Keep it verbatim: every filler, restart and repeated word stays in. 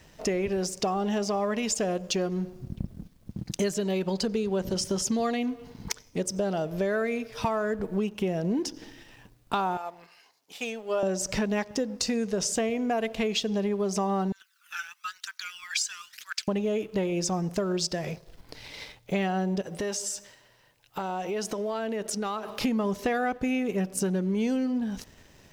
date, as Don has already said, Jim isn't able to be with us this morning. It's been a very hard weekend. Um, he was connected to the same medication that he was on a month ago or so for twenty-eight days on Thursday. And this uh, is the one, it's not chemotherapy, it's an immune